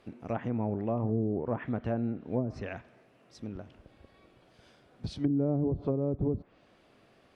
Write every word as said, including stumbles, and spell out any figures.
رحمه الله رحمة واسعة. بسم الله. بسم الله والصلاة والسلام